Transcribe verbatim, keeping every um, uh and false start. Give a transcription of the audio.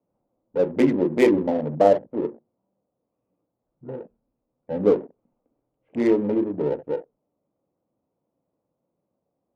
That beaver bit him on the back foot. Look. And look, scared me to death.